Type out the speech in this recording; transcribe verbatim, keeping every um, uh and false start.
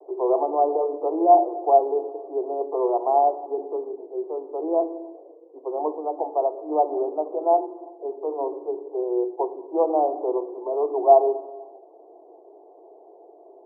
su programa anual de auditoría, el cual este tiene programadas ciento dieciséis auditorías. Si ponemos una comparativa a nivel nacional, esto nos este, posiciona entre los primeros lugares